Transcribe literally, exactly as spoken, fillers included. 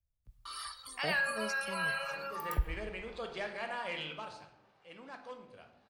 Desde el primer minuto ya gana el Barça, en una contra.